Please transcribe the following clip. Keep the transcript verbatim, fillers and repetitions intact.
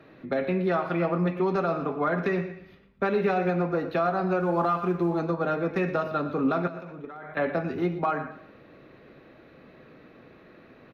Batting की आखिरी over में चौदह रन रिक्वायर्ड थे। पहली चार गेंदों पे चार रन और आखिरी दो गेंदों पर रह गए थे दस रन। तो लग रहा था गुजरात टाइटंस एक बार